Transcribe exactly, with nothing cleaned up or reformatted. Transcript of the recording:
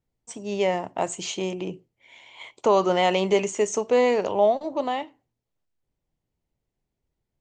conseguia assistir ele todo, né? Além dele ser super longo, né?